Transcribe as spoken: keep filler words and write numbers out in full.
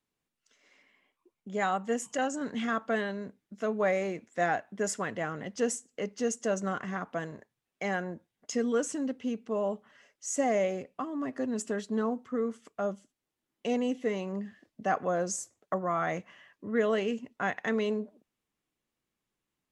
Yeah, this doesn't happen the way that this went down. It just it just does not happen. And to listen to people say, "Oh my goodness, there's no proof of anything that was awry." Really? I I mean,